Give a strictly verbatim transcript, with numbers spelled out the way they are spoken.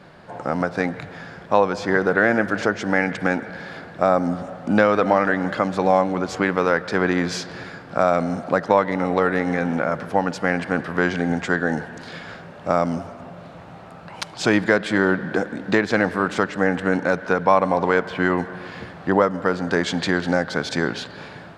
Um, I think all of us here that are in infrastructure management um, know that monitoring comes along with a suite of other activities um, like logging and alerting and uh, performance management, provisioning and triggering. Um, so you've got your data center infrastructure management at the bottom all the way up through your web and presentation tiers and access tiers.